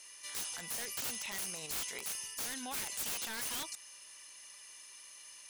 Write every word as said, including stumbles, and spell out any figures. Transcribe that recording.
on thirteen ten Main Street. Learn more at C H R health